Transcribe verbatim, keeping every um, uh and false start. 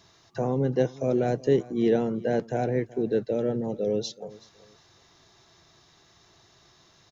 اتهام دخالت ایران در طرح کودتا را نادرست خواند.